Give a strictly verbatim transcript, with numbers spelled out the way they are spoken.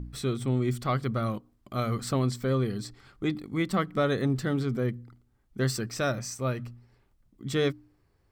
episodes when we've talked about uh, someone's failures, we we talked about it in terms of the, their success. Like, Jay,